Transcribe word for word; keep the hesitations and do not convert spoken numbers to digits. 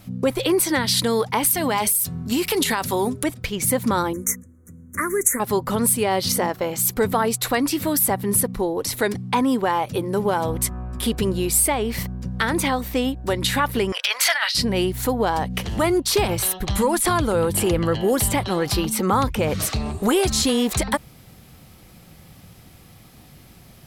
With International S O S, you can travel with peace of mind. Our travel concierge service provides twenty-four seven support from anywhere in the world, keeping you safe and healthy when travelling internationally for work. When G I S P brought our loyalty and rewards technology to market, we achieved a